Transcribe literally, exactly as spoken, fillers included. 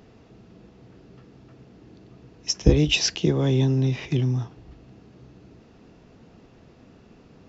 исторические военные фильмы